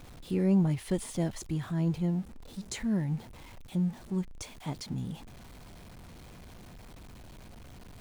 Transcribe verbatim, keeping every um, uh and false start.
Hearing my footsteps behind him, he turned and looked at me.